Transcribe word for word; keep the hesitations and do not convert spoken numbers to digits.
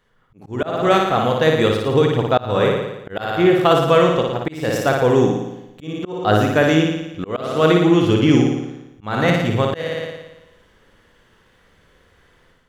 ঘূৰা ফুৰা কামতে ব্যস্ত হৈ থকা হয়, ৰাতিৰ সাঁজ বাৰু তথাপি চেষ্টা কৰোঁ, কিন্তু আজিকালি ল'ৰা-ছোৱালীবোৰো যদিও মানে সিহঁতে